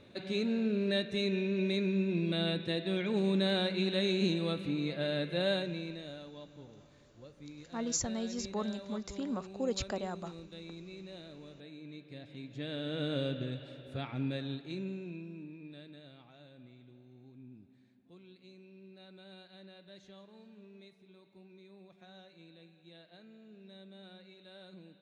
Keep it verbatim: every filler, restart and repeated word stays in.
أكنة مما تدعونا إليه وفي آذاننا وقر. Алиса, найди сборник мультфильмов «Курочка Ряба». بشر مثلكم يوحى إلي أنما إلهكم